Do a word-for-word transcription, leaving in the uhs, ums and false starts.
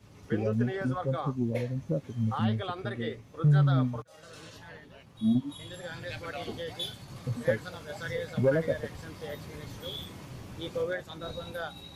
పెందుర్తి నియోజకవర్గ నాయకులందరికీ కృతజ్ఞత. ఈ కోవిడ్ సందర్భంగా